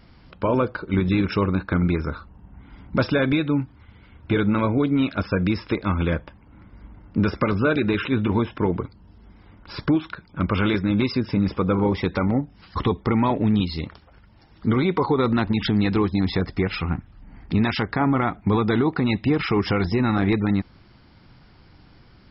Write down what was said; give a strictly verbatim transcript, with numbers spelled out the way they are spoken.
палак людей у чорних камбезах. Пасля обеду пераднавагодні асабісты агляд. Да спартзалі дайшлі з другой спробы. Спуск па жалезнай лесвіцы не спадабаўся таму, хто прымаў унізе. Другі паход, аднак, нічым не адрозніваўся ад першага. І наша камера была далёка не першая ў чарзе на наведванне